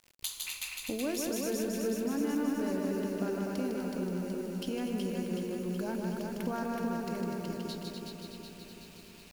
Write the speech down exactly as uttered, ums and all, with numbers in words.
Uwezo bedo bedo ma neno ber pa lutino ki anyira i Uganda tutwal lutino kic.